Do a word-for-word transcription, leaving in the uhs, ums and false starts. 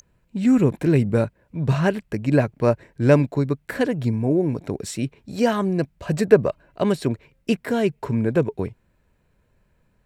ꯌꯨꯔꯣꯞꯇ ꯂꯩꯕ ꯚꯥꯔꯠꯇꯒꯤ ꯂꯥꯛꯄ ꯂꯝꯀꯣꯏꯕ ꯈꯔꯒꯤ ꯃꯑꯣꯡ ꯃꯇꯧ ꯑꯁꯤ ꯌꯥꯝꯅ ꯐꯖꯗꯕ ꯑꯃꯁꯨꯡ ꯏꯀꯥꯏ ꯈꯨꯝꯅꯗꯕ ꯑꯣꯏ꯫